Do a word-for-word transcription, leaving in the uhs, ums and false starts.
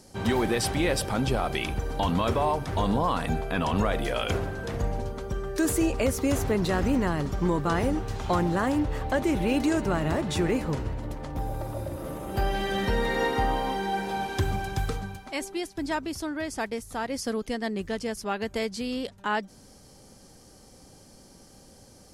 You're with S B S Punjabi on mobile, online and on radio. ਤੁਸੀਂ S B S Punjabi ਨਾਲ mobile, online ਅਤੇ radio ਦੁਆਰਾ ਜੁੜੇ ਹੋ। S B S ਪੰਜਾਬੀ ਸੁਣ ਰਹੇ ਸਾਡੇ ਸਾਰੇ ਸਰੋਤਿਆਂ ਦਾ ਨਿੱਘਾ ਜਿਹਾ ਸਵਾਗਤ ਹੈ ਜੀ। ਅੱਜ